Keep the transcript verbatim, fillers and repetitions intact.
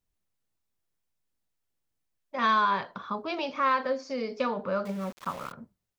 那好闺蜜她都是叫我不要跟她吵了。